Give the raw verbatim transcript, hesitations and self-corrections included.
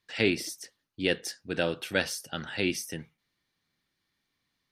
Haste, yet without rest and hasting.